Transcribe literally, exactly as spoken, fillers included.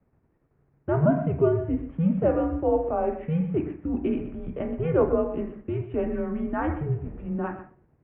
Number sequence is T seven four five three six two eight B and date of birth is fifth January nineteen fifty-nine.